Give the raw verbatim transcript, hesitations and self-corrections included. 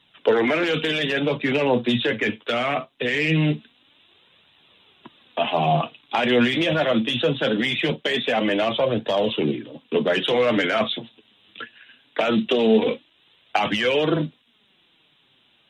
Por lo menos yo estoy leyendo aquí una noticia que está en... Ajá. Aerolíneas garantizan servicios pese a amenazas de Estados Unidos. Lo que hay son amenazas. Tanto Avior